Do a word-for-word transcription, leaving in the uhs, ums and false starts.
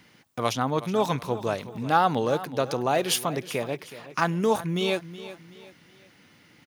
Er was namelijk nog een probleem, namelijk dat de leiders van de kerk aan nog meer